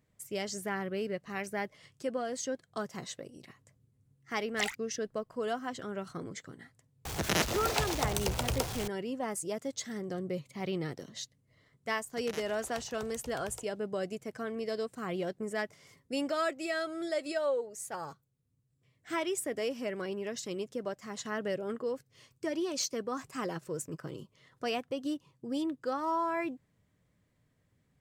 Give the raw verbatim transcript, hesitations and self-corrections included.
سیاش ضربه‌ای به پر زد که باعث شد آتش بگیرد. هری مجبور شد با کلاهش آن را خاموش کند. رون هم در نیمکت کناری وضعیت چندان بهتری نداشت. دستهای درازش را مثل آسیاب بادی تکان میداد و فریاد میزد وینگاردیم لویوسا. هری صدای هرماینی را شنید که با تشر به رون گفت داری اشتباه تلفظ میکنی. باید بگی وینگارد.